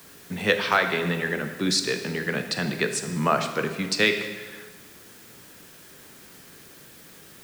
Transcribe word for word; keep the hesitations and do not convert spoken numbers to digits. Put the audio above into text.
and hit high gain, then you're going to boost it and you're going to tend to get some mush. But if you take